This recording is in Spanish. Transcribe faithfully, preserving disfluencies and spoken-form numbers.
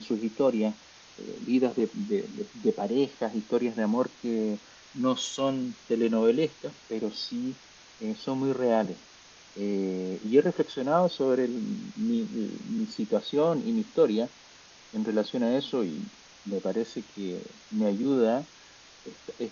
sus historias, eh, vidas de, de, de, de parejas, historias de amor que no son telenovelescas, pero sí eh, son muy reales. Eh, y he reflexionado sobre el, mi, mi situación y mi historia en relación a eso, y me parece que me ayuda esta,